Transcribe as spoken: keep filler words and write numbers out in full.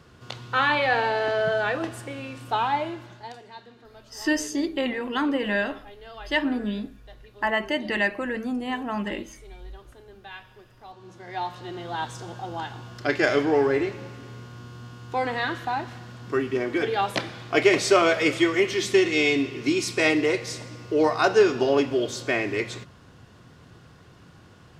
I, uh, I would say five. Ceux-ci élurent l'un des leurs, Pierre Minuit, à la tête de la colonie néerlandaise. Okay, overall rating? Four and a half, five. Pretty damn good. Pretty awesome. Okay, so if you're interested in these spandex or other volleyball spandex,